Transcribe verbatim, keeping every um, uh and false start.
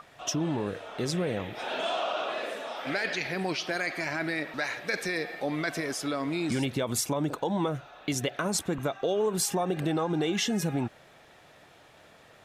جمهور اسرائیل. وجه مشترک همه وحدت امت اسلامی. Unity of Islamic Ummah is the aspect that all of Islamic denominations have in